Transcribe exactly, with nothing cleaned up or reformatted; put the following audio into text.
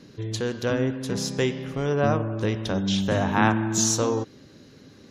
today to speak without they touch their hats. So